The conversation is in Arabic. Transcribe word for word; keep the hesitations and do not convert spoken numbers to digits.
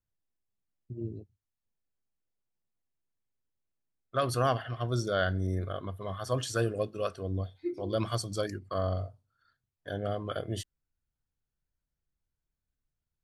مم. لا بصراحة بحب محافظ يعني ما, ما ما حصلش زيه لغاية دلوقتي، والله والله ما حصل زيه. ف يعني ما ما- مش